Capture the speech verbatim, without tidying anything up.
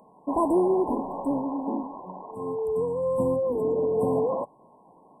Da-doo-da-doo.